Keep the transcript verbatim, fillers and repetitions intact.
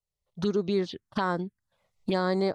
Duru bir ten. Yani